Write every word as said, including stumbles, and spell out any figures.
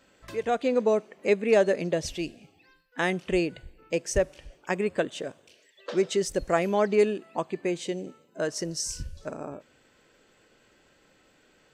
We are talking about every other industry and trade except agriculture, which is the primordial occupation uh, since uh,